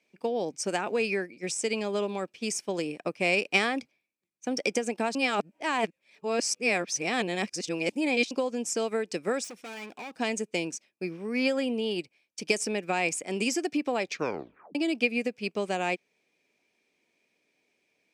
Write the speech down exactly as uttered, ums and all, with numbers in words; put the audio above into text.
gold. So that way you're you're sitting a little more peacefully, okay? And sometimes it doesn't cost you out. Gold and silver, diversifying, all kinds of things. We really need to get some advice. And these are the people I trust. I'm going to give you the people that I